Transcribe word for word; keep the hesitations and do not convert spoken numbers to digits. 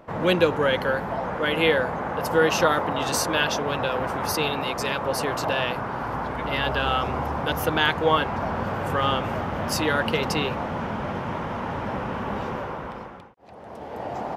window breaker right here. It's very sharp, and you just smash a window, which we've seen in the examples here today. And um, that's the Mach one from C R K T.